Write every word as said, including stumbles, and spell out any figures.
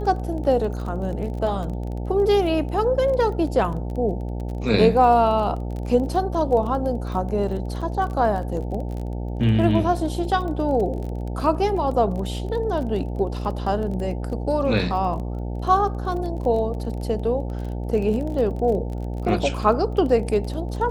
같은 데를 가면 일단 품질이 평균적이지 않고 네. 내가 괜찮다고 하는 가게를 찾아가야 되고 음. 그리고 사실 시장도 가게마다 뭐 쉬는 날도 있고 다 다른데 그거를 네. 다 파악하는 거 자체도 되게 힘들고 그리고 그렇죠. 가격도 되게 천차만별